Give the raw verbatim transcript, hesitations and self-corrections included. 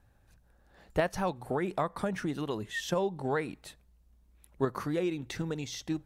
That's how great our country is. Literally so great. We're creating too many stupid